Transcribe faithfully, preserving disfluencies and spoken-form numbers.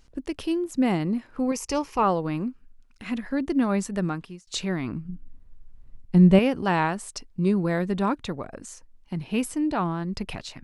But the king's men, who were still following, had heard the noise of the monkeys cheering, and they at last knew where the doctor was, and hastened on to catch him.